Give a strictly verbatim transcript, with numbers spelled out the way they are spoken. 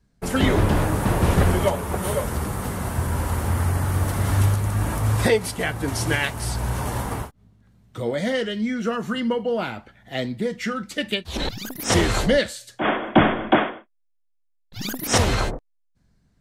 For you. Here we go. Here we go. Thanks, Captain Snacks. Go ahead and use our free mobile app and get your ticket dismissed.